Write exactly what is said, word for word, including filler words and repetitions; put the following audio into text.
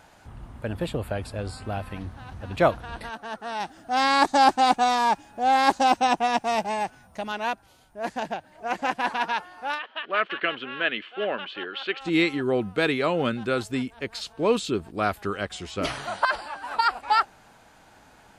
beneficial effects as laughing at a joke. Come on up. Laughter comes in many forms here. sixty-eight-year-old Betty Owen does the explosive laughter exercise.